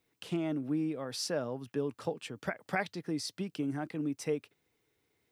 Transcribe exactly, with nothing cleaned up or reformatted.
can we ourselves build culture? Pra- practically speaking, how can we take